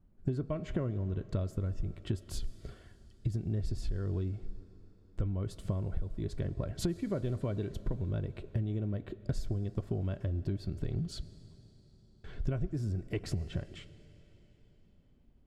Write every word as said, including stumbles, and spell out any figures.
There's a bunch going on that it does that I think just isn't necessarily the most fun or healthiest gameplay. So if you've identified that it's problematic and you're going to make a swing at the format and do some things, then I think this is an excellent change.